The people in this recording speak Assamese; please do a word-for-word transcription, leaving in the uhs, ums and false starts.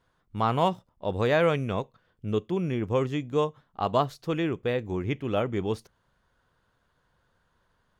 মানস অভয়াৰণ্যক নতুন নিৰ্ভৰযোগ্য আৱাসস্থলী ৰূপে গঢ়ি তোলাৰ ব্যৱস্থা